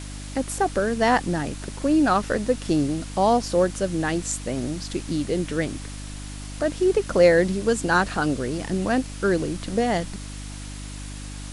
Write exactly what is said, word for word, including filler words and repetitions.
At supper that night the queen offered the king all sorts of nice things to eat and drink, but he declared he was not hungry and went early to bed.